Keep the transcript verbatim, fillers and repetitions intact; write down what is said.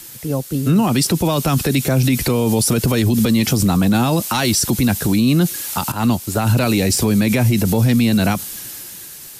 Etiópii. No a vystupoval tam vtedy každý, kto vo svetovej hudbe niečo znamenal, aj skupina Queen a áno, zahrali aj svoj megahit Bohemian Rhapsody.